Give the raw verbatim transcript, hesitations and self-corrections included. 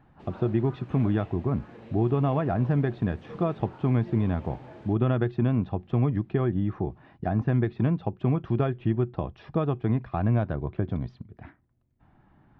앞서 미국 식품의약국은 모더나와 얀센 백신의 추가 접종을 승인하고 모더나 백신은 접종 후 육 개월 이후, 얀센 백신은 접종 후 두 달 뒤부터 추가 접종이 가능하다고 결정했습니다.